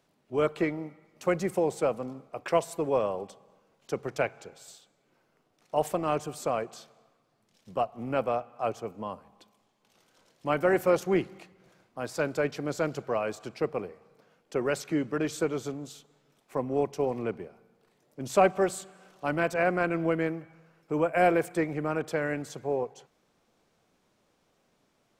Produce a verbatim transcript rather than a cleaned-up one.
working twenty-four seven across the world to protect us, often out of sight, but never out of mind. My very first week, I sent H M S Enterprise to Tripoli to rescue British citizens from war-torn Libya. In Cyprus, I met airmen and women who were airlifting humanitarian support